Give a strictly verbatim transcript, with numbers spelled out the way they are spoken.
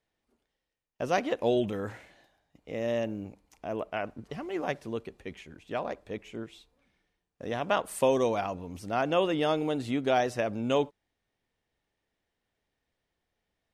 As I get older, and I, I, how many like to look at pictures? Y'all like pictures? Yeah, how about photo albums? And I know the young ones, you guys have no